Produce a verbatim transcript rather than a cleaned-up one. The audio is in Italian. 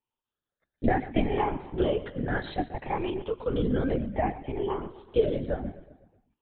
Dustin Lance Black nasce a Sacramento con il nome di Dustin Lance Ellison.